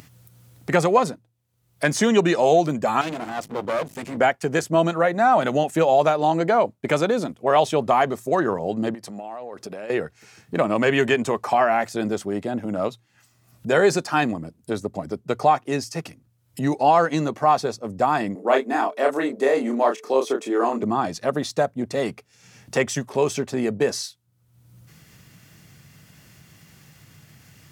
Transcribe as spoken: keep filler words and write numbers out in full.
Because it wasn't. And soon you'll be old and dying in a hospital bed thinking back to this moment right now, and it won't feel all that long ago, because it isn't. Or else you'll die before you're old, maybe tomorrow or today, or you don't know, maybe you'll get into a car accident this weekend, who knows. There is a time limit, is the point. The, the clock is ticking. You are in the process of dying right now. Every day you march closer to your own demise. Every step you take takes you closer to the abyss.